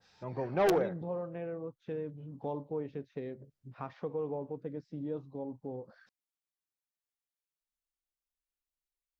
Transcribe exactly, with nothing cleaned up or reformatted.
Don't go অনেক nowhere. ধরনের হচ্ছে গল্প এসেছে, হাস্যকর গল্প থেকে সিরিয়াস গল্প,